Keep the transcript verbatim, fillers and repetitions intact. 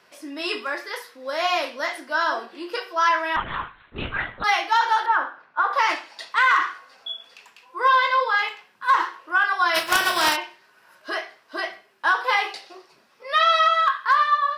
It's me versus Swig. Let's go. You can fly around. Wait, go, go, go. Okay. Ah. Run away. Ah. Run away. Run away. Hut, hut. Okay. No. Ah.